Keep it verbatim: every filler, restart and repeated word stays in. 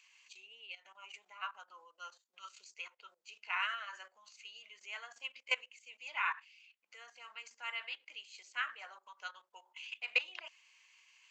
dia, não ajudava no, no, no sustento de casa, com os filhos, e ela sempre teve que se virar. Então, assim, é uma história bem triste, sabe? Ela contando um pouco. É bem legal.